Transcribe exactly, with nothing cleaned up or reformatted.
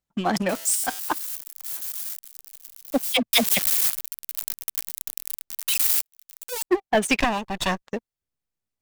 Manos. Así como escuchaste.